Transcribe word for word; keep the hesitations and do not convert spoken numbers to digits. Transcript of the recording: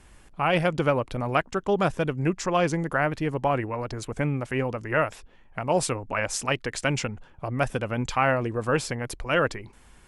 I have developed an electrical method of neutralizing the gravity of a body while it is within the field of the Earth, and also, by a slight extension, a method of entirely reversing its polarity.